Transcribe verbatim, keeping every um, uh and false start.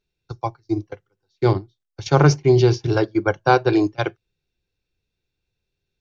de poques interpretacions, això restringeix la llibertat de l'intèrpret.